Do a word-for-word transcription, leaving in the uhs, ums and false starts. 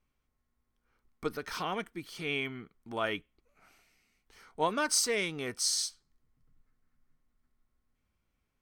But the comic became like, well, I'm not saying it's